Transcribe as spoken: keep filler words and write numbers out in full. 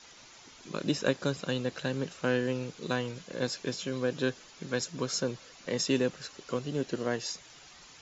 But these icons are in the climate firing line as extreme weather events worsen and sea levels continue to rise.